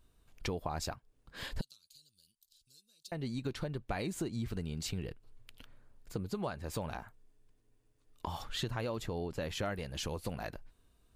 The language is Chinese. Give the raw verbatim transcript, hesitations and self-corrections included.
周华想，他打开了门，门外站着一个穿着白色衣服的年轻人。怎么这么晚才送来？哦，是他要求在十二点的时候送来的。